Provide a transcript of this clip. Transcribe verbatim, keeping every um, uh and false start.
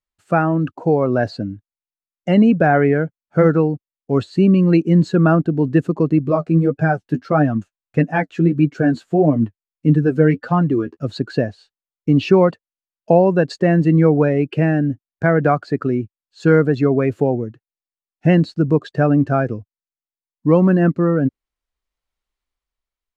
found core lesson. Any barrier, hurdle, or seemingly insurmountable difficulty blocking your path to triumph can actually be transformed into the very conduit of success. In short, all that stands in your way can, paradoxically, serve as your way forward. Hence the book's telling title. Roman Emperor and